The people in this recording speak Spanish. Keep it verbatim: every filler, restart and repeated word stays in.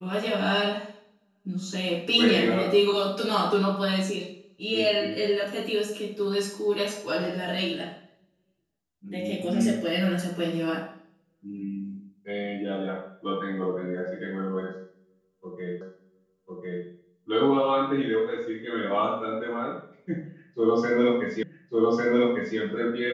voy a llevar, no sé, piña. Yo Verga, digo, tú no, tú no puedes ir. Y sí, el, sí. el objetivo es que tú descubras cuál es la regla, de qué cosas se Mm, pueden o no se pueden llevar. mm, eh, ya, ya, lo tengo, lo tengo, ya sé qué juego es. Ok, ok. Lo he jugado antes y debo decir que me va bastante mal. Suelo ser de los que siempre, suelo ser de los que siempre pierdo.